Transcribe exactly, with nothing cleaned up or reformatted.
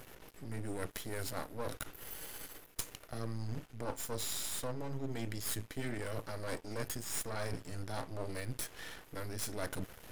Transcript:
maybe we're peers at work. Um, but for someone who may be superior, I might let it slide in that moment. Then this is like a